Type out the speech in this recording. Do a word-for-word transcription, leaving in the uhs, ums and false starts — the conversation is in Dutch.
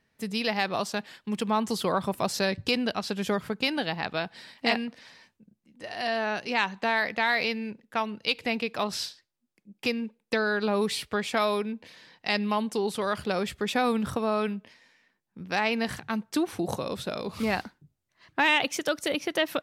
te dealen hebben als ze moeten mantelzorgen of als ze kinderen, als ze de zorg voor kinderen hebben. Ja. En uh, ja, daar, daarin kan ik denk ik als kinderloos persoon en mantelzorgloos persoon gewoon weinig aan toevoegen of zo. Ja. Maar ja, ik zit ook te, ik zit even